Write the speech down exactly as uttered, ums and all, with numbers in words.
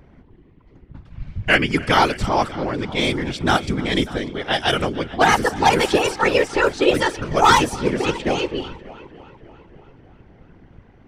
I mean, you gotta talk more in the game. You're just not doing anything. I, I don't know what... We'll have to play the games for you too, Jesus Christ, you big baby!